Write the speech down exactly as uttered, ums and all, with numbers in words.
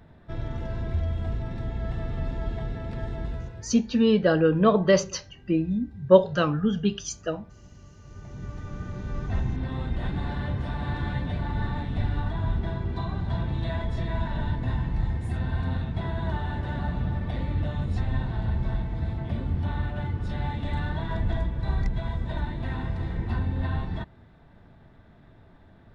Située dans le nord-est du pays, bordant l'Ouzbékistan,